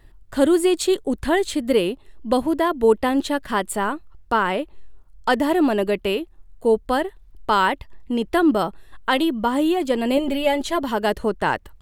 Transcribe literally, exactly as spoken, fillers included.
खरुजेची उथळ छिद्रे बहुधा बोटांच्या खाचा, पाय, अधर मनगटे, कोपर, पाठ, नितंब आणि बाह्य जननेंद्रियांच्या भागात होतात.